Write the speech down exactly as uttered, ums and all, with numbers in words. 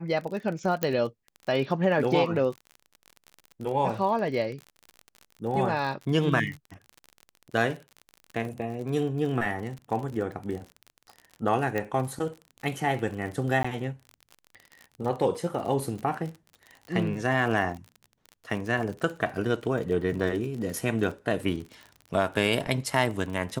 gia một cái concert này được, tại vì không thể nào Đúng chen rồi. được, Đúng nó rồi. khó là vậy. Đúng Nhưng rồi. mà Nhưng mà ừm, đấy, cái cái nhưng nhưng mà nhá, có một điều đặc biệt. Đó là cái concert Anh Trai Vượt Ngàn Chông Gai nhá. Nó tổ chức ở Ocean Park ấy. Thành ừm, ra là thành ra là tất cả lứa tuổi đều đến đấy để xem được, tại vì và cái Anh Trai Vượt Ngàn Chông